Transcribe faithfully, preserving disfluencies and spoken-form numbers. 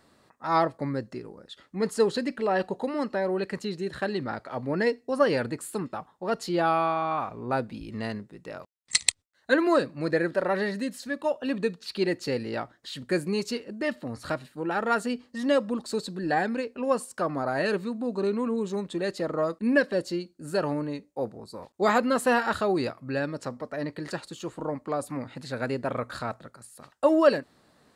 عارفكم ما ديروهاش، وما تنساوش هذيك لايك وكومونتير، ولا كنتي جديد خلي معاك ابوني وزير ديك الصمته وغاتي يلاه بينا نبداو. المهم مدرب الدراجه جديد سفيكو اللي بدا بالتشكيله التاليه: الشبكه زنيتي، ديفونس خفيف ولا الراسي، جناب بولكسوت بالعامري، الوسط كامارا هيرفي وبوغرينو، الهجوم ثلاثي الرعب، النفاتي زرهوني وبوزور. واحد نصيحه اخويه، بلا ما تهبط عينك لتحت وتشوف الرومبلاسمون حيت غادي يضرك خاطرك الصار. اولا